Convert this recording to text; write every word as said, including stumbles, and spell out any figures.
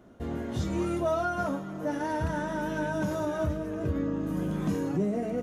She walked down, yeah.